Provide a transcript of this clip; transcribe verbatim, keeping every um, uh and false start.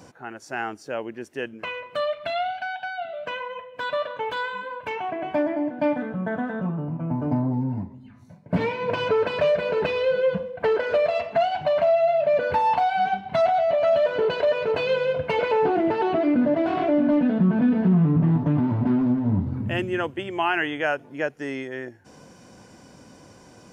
kind of sound. So we just did. And you know, B minor, you got you got the. Uh,